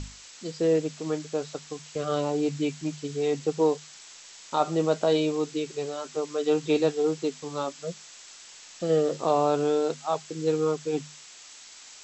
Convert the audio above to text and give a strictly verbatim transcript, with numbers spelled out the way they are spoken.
जैसे रिकमेंड कर सकूँ कि हाँ ये देखनी चाहिए, देखो आपने बताई वो देख लेना, तो मैं जरूर ट्रेलर जरूर देखूंगा आप में। अ, और आपके लिए मैं